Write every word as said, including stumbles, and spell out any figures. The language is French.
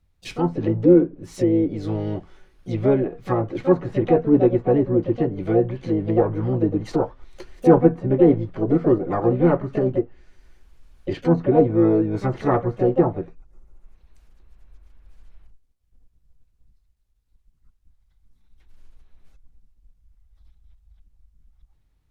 Je pense que les deux, c'est, ils ont, ils veulent, enfin, je pense que c'est le cas de tous les Dagestanais et tous les Tchétchènes, ils veulent être juste les meilleurs du monde et de l'histoire. Tu sais, en fait, ces mecs-là, ils vivent pour deux choses, la religion et la postérité. Et je pense que là, il veut, il veut s'inscrire à la postérité, en fait.